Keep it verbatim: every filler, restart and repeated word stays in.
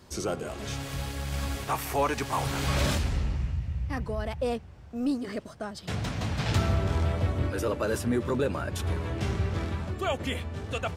Precisa delas. Tá fora de pauta. Agora é minha reportagem. Mas ela parece meio problemática. Tu é o quê? Toda